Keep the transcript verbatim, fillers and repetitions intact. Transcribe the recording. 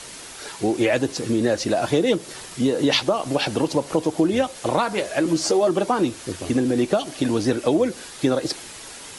واعاده التامينات الى اخره يحظى بواحد الرتبه بروتوكوليه الرابع على المستوى البريطاني. كاين الملكه، كاين الوزير الاول، كاين رئيس